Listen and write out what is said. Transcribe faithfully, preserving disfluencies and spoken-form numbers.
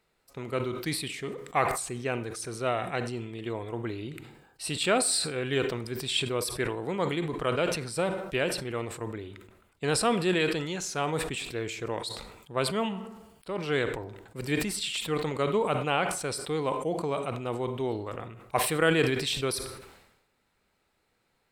в том году тысячу акций Яндекса за один миллион рублей. Сейчас, летом две тысячи двадцать первого, вы могли бы продать их за пять миллионов рублей. И на самом деле это не самый впечатляющий рост. Возьмем тот же Apple. В две тысячи четвёртом году одна акция стоила около одного доллара, а в феврале две тысячи двадцать